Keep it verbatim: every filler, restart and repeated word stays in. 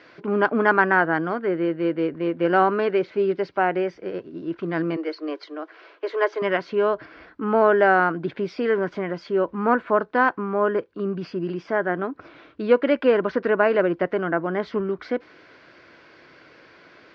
una, una manada, no?, de, de, de, de, de l'home, dels fills, dels pares eh, i finalment dels nets, no? És una generació molt eh, difícil, una generació molt forta, molt invisibilitzada, no? I jo crec que el vostre treball, la veritat, enhorabona, és un luxe.